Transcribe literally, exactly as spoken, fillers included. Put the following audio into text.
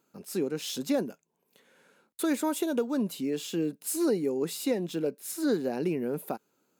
自由的实践的。所以说现在的问题是自由限制了自然令人反